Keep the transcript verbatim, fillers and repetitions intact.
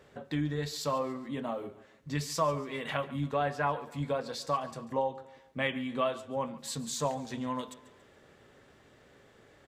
do this so, you know, just so it help you guys out. If you guys are starting to vlog, maybe you guys want some songs and you're not